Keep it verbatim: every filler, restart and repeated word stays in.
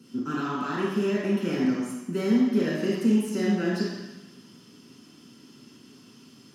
on all body care and candles. Then get a fifteen stem bunch of